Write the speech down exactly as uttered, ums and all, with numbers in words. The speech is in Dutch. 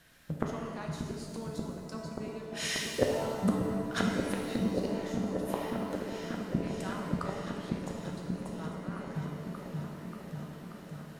Persoonlijkheidsstoornissen, dat soort dingen. Dan gaan we professionals in een soort van mentale code zitten. Dat we niet te laten maken.